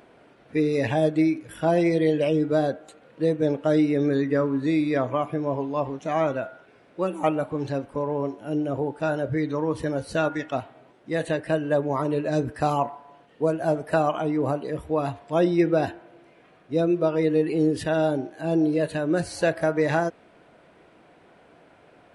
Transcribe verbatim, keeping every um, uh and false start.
في هدي خير العباد لابن قيم الجوزية رحمه الله تعالى. ولعلكم تذكرون أنه كان في دروسنا السابقة يتكلم عن الأذكار، والأذكار أيها الإخوة طيبة، ينبغي للإنسان أن يتمسك بهذا